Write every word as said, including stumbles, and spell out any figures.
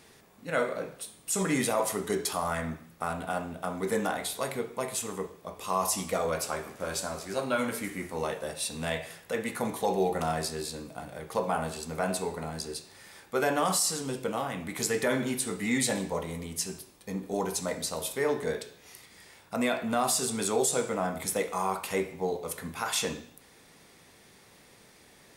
you know, somebody who's out for a good time, and, and, and within that, it's like a, like a sort of a, a party goer type of personality. Because I've known a few people like this, and they, they become club organisers and uh, club managers and event organisers. But their narcissism is benign because they don't need to abuse anybody in, need to, in order to make themselves feel good. And the narcissism is also benign because they are capable of compassion.